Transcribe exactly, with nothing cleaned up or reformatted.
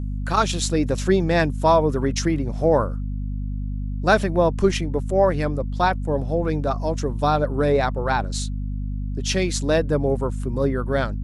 Cautiously, the three men followed the retreating horror, Leffingwell pushing before him the platform holding the ultraviolet ray apparatus. The chase led them over familiar ground.